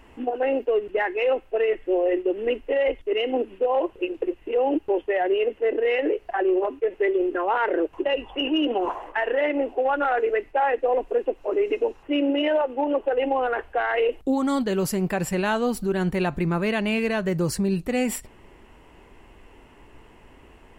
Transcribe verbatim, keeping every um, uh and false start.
momento de aquellos presos del dos mil tres, tenemos dos en prisión, José Daniel Ferrer, al igual que Félix Navarro. Le exigimos al régimen cubano la libertad de todos los presos políticos. Sin miedo alguno salimos a las calles. Uno de los encarcelados durante la Primavera Negra de dos mil tres